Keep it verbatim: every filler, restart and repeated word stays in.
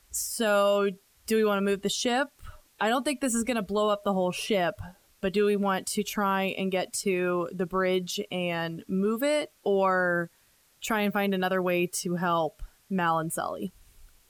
So do we want to move the ship? I don't think this is going to blow up the whole ship, but do we want to try and get to the bridge and move it, or try and find another way to help Mal and Sully?